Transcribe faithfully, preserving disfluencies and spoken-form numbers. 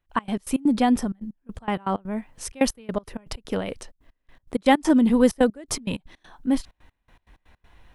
"I have seen the gentleman," replied Oliver, scarcely able to articulate. "The gentleman who was so good to me, Mister